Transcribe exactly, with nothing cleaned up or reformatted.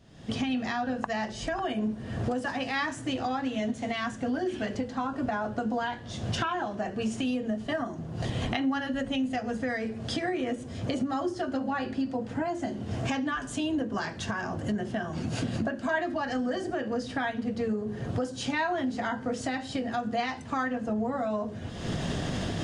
Came out of that showing was I asked the audience and asked Elizabeth to talk about the black ch child that we see in the film. And one of the things that was very curious is most of the white people present had not seen the black child in the film. But part of what Elizabeth was trying to do was challenge our perception of that part of the world